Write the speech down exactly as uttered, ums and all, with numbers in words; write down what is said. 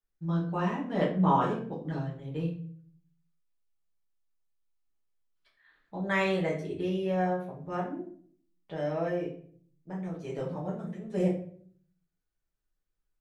Mà quá mệt mỏi trong cuộc đời này đi. Hôm nay là chị đi, ơ, phỏng vấn. Trời ơi, ban đầu chị tưởng phỏng vấn bằng tiếng Việt.